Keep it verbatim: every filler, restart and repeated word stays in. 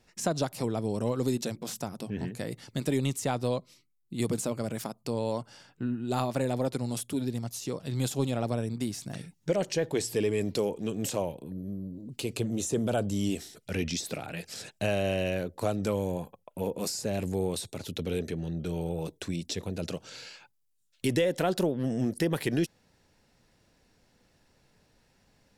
sa già che è un lavoro, lo vedi già impostato, mm-hmm. ok? Mentre io ho iniziato, io pensavo che avrei fatto, avrei lavorato in uno studio di animazione, il mio sogno era lavorare in Disney. Però c'è questo elemento, non so, che, che mi sembra di registrare, eh, quando osservo soprattutto per esempio mondo Twitch e quant'altro, ed è tra l'altro un, un tema che noi